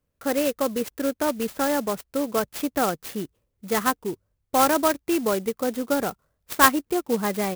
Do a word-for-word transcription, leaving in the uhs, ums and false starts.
ଘରେ ଏକ ବିସ୍ତୃତ ବିଷୟବସ୍ତୁ ଗଚ୍ଛିତ ଅଛି, ଯାହାକୁ ପରବର୍ତ୍ତୀ ବୈଦିକ ଯୁଗର ସାହିତ୍ୟ କୁହାଯାଏ।